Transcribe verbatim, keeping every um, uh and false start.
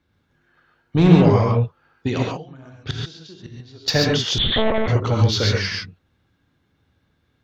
Meanwhile, the old man persisted in his attempts to strike up a conversation.